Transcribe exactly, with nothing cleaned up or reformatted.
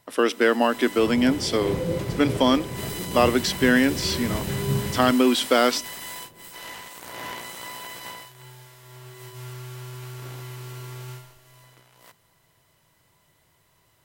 our first bear market building in, so it's been fun. A lot of experience, you know, time moves fast.